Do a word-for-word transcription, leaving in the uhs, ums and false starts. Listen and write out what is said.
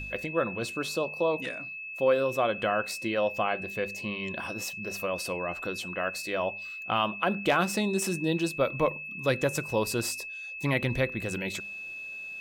I think we're in Whisper Silk Cloak. Yeah. Foils out of Dark Steel, five to fifteen. Oh, this this foil's so rough because it's from Dark Steel. Um, I'm guessing this is ninjas, but but like that's the closest thing I can pick because it makes your